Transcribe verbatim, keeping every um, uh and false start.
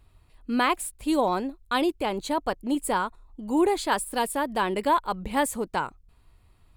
Max Theon आणि त्यांच्या पत्नीचा गूढशास्त्राचा दांडगा अभ्यास होता.